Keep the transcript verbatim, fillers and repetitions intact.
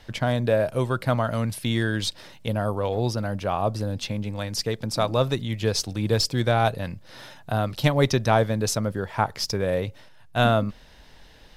We're trying to overcome our own fears in our roles and our jobs in a changing landscape. And so I love that you just lead us through that, and um, can't wait to dive into some of your hacks today. Um,